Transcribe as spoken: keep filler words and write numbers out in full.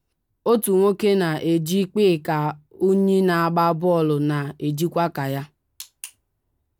Otu nwoke na-eji kpee ka unyi na-agba bọọlụ na-ejikwa ka ya.